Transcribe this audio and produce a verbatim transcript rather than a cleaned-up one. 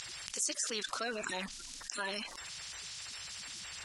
The six-leaved clover. Hi.